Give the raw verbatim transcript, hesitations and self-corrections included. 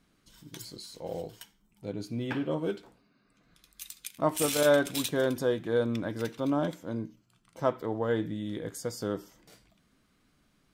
This is all that is needed of it. After that, we can take an X-Acto knife and cut away the excessive